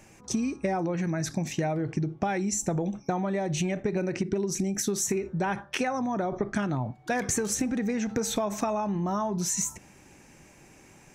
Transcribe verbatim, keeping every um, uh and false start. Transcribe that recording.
que é a loja mais confiável aqui do país, tá bom? Dá uma olhadinha, pegando aqui pelos links, você dá aquela moral pro canal. Peps, eu sempre vejo o pessoal falar mal do sistema